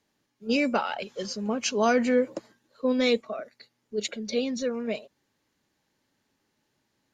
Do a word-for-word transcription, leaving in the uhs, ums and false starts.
Nearby is the much larger Hulme Park, which contains the remains.